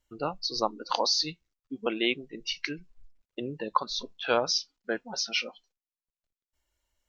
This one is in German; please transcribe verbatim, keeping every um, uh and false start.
Honda zusammen mit Rossi überlegen den Titel in der Konstrukteurs-Weltmeisterschaft.